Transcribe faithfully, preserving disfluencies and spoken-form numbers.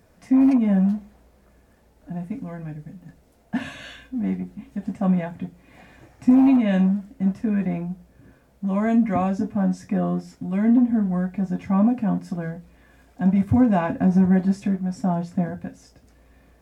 tuning in, and I think Lauren might have written it. Maybe, you have to tell me after. Tuning in, intuiting, Lauren draws upon skills learned in her work as a trauma counselor, and before that as a registered massage therapist.